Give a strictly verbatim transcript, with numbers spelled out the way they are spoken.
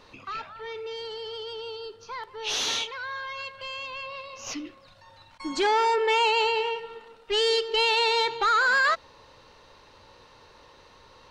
सुनो, जो मैं पी के